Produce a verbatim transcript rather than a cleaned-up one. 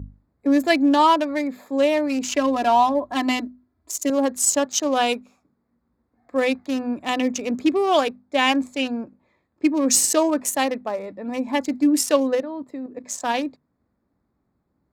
It was, like, not a very flary show at all, and it still had such a, like, breaking energy, and people were, like, dancing. People were so excited by it, and they had to do so little to excite.